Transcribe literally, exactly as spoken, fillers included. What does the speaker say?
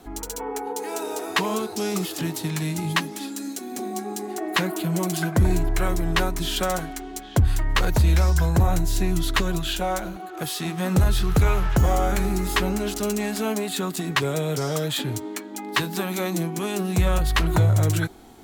Вот мы и встретились. Как я мог забыть правильно дышать? Потерял баланс и ускорил шаг, а в себе начал копать. Странно, что не замечал тебя раньше. Где только не был я, сколько обжиг.